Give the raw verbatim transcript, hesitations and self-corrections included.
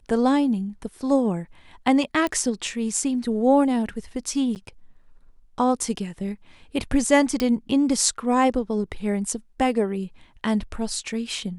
The lining, the floor, and the axle-tree seemed worn out with fatigue. Altogether, it presented an indescribable appearance of beggary and prostration.